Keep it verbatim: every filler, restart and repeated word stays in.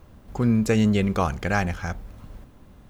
คุณใจเย็นๆก่อนก็ได้นะครับ